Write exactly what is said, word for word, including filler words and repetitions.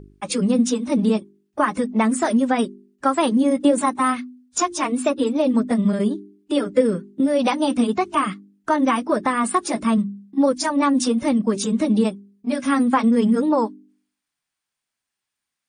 Chủ nhân Chiến Thần Điện, quả thực đáng sợ như vậy, có vẻ như Tiêu gia ta chắc chắn sẽ tiến lên một tầng mới. Tiểu tử, ngươi đã nghe thấy tất cả, con gái của ta sắp trở thành một trong năm chiến thần của Chiến Thần Điện, được hàng vạn người ngưỡng mộ.